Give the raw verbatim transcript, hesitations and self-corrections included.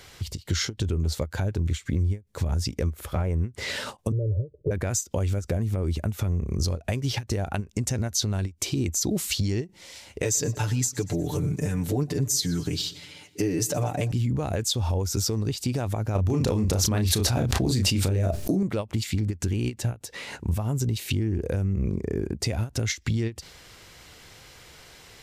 richtig geschüttet und es war kalt und wir spielen hier quasi im Freien. Und mein Gast, oh, ich weiß gar nicht, wo ich anfangen soll. Eigentlich hat er an Internationalität so viel. Er ist in Paris geboren, äh, wohnt in Zürich, äh, ist aber eigentlich überall zu Hause, ist so ein richtiger Vagabund und das meine ich total positiv, weil er unglaublich viel gedreht hat, wahnsinnig viel ähm, Theater spielt.